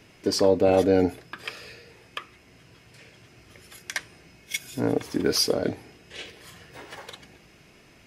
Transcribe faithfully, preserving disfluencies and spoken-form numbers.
This all dialed in. Now let's do this side.